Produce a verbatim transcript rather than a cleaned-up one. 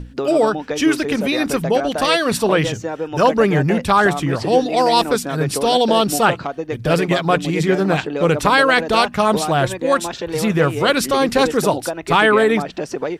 Or choose the convenience of mobile tire installation. They'll bring your new tires to your home or office and install them on site. It doesn't get much easier than that. Go to TireRack dot com slash sports to see their Vredestein test results, tire ratings,